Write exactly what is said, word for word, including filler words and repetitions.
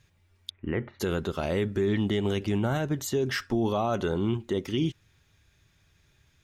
Letztere drei bilden den Regionalbezirk Sporaden der griechischen